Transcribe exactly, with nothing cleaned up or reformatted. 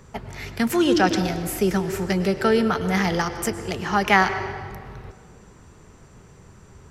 咁呼籲在場人士同附近嘅居民呢係立即離開㗎。